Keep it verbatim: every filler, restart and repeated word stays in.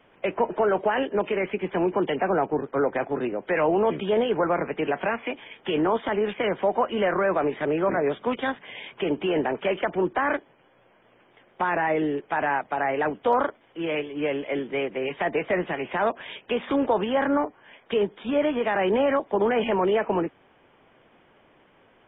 Eh, con, con lo cual, no quiere decir que esté muy contenta con lo, con lo que ha ocurrido, pero uno sí. tiene, y vuelvo a repetir la frase, que no salirse de foco, y le ruego a mis amigos radioescuchas que entiendan que hay que apuntar para el, para, para el autor y el, y el, el de, de, esa, de ese desaguisado, que es un gobierno que quiere llegar a enero con una hegemonía comunitaria.